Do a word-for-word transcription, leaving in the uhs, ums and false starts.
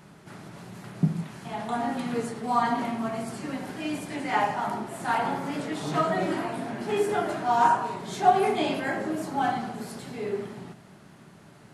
And one of you is one, and one is two. And please do that um, silently. Just show them. Please don't talk. Show your neighbor who's one and who's two.